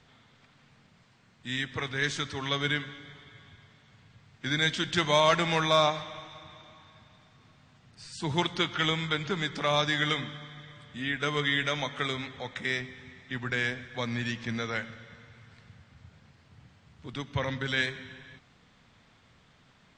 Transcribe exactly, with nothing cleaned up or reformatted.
ഈ പ്രദേശത്തുള്ളവരും ഇതിനെ ചുറ്റുപാടുമുള്ള സുഹൃത്തുക്കളും ബന്ധുമിത്രാദികളും ഈ ഇടവകയുടെ മക്കളും ഒക്കെ ഇവിടെ വന്നിരിക്കുന്നത്. പുതുപ്പറമ്പിലെ